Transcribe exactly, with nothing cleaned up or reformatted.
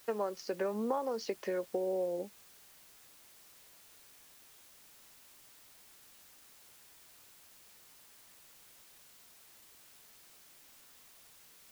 만 진짜 몇만 원씩 들고